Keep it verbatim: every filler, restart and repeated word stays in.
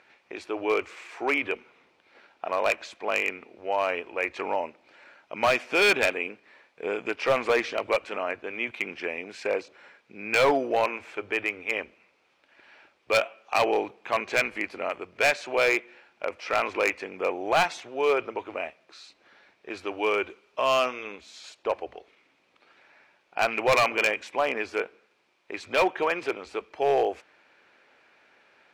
is the word freedom. And I'll explain why later on. And my third heading, uh, the translation I've got tonight, the New King James, says, no one forbidding him. But I will contend for you tonight, the best way of translating the last word in the book of Acts is the word unstoppable. And what I'm going to explain is that it's no coincidence that Paul